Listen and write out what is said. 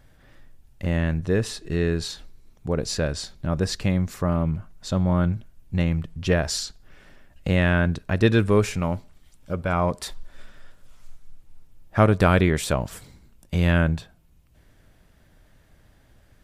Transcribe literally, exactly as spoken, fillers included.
And this is what it says. Now, this came from someone named Jess. And I did a devotional about how to die to yourself. And